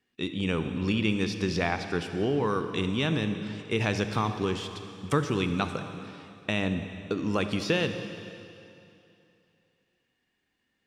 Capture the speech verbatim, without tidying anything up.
you know, leading this disastrous war in Yemen, it has accomplished virtually nothing. And like you said,